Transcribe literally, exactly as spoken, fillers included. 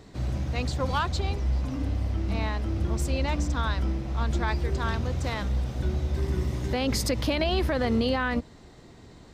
Thanks for watching, and we'll see you next time on Tractor Time with Tim. Thanks to Kenny for the neon